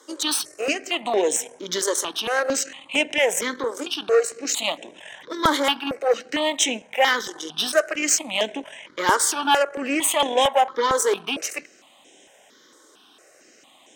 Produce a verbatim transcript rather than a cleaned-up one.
entre doze e dezessete anos representam vinte e dois por cento. Uma regra importante em caso de desaparecimento é acionar a polícia logo após a identificação